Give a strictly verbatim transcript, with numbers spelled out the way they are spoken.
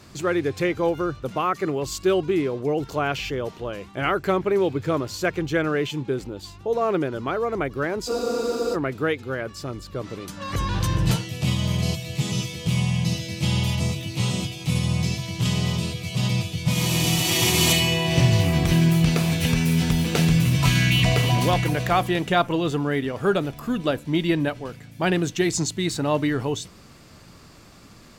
is ready to take over, the Bakken will still be a world-class shale play, and our company will become a second-generation business. Hold on a minute, am I running my grandson or my great-grandson's company? Welcome to Coffee and Capitalism Radio, heard on the Crude Life Media Network. My name is Jason Spiess, and I'll be your host.